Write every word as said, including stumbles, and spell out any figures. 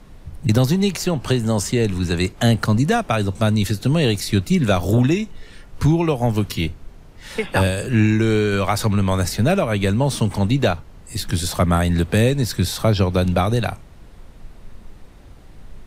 Et dans une élection présidentielle, vous avez un candidat, par exemple, manifestement, Éric Ciotti, il va rouler pour Laurent Wauquiez. Euh, le Rassemblement national aura également son candidat. Est-ce que ce sera Marine Le Pen? Est-ce que ce sera Jordan Bardella?